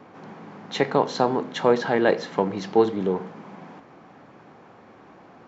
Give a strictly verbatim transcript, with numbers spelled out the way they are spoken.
check out some choice highlights from his post below